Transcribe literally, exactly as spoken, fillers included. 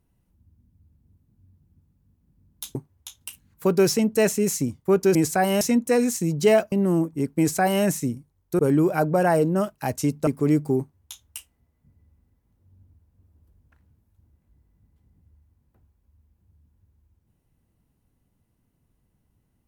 Fotosíntẹ́sìsì. Fotosíntẹ́sìsì jẹ́ nínú ìpín sáyẹ́ǹsì tó pẹ̀lú agbára iná àti tọ́ ìkoríko.